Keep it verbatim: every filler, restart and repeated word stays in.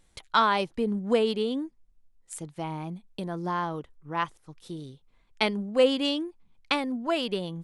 "I've been waiting," said Van in a loud, wrathful key, "and waiting and waiting